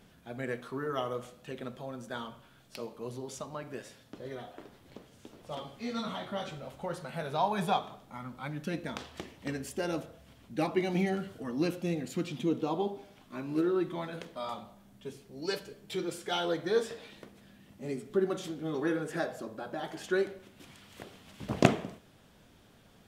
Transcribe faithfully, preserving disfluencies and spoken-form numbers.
I've made a career out of taking opponents down. So it goes a little something like this. Check it out. So I'm in on a high crotch window. Of course, my head is always up on, on your takedown. And instead of dumping them here or lifting or switching to a double, I'm literally going to um, just lift it to the sky like this. And he's pretty much going to go right on his head. So my back is straight.